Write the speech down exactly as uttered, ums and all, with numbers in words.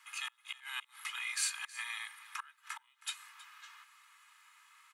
Can you place a breakpoint?